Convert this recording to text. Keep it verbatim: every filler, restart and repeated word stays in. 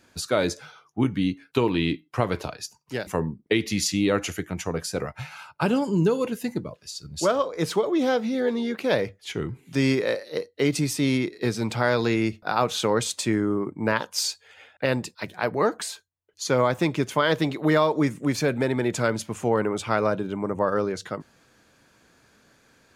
skies would be totally privatized yeah. from A T C, air traffic control, et cetera. I don't know what to think about this. Well, it's what we have here in the U K. True. The uh, A T C is entirely outsourced to N A T S, and it works. So I think it's fine. I think we all we've we've said many many times before, and it was highlighted in one of our earliest comments.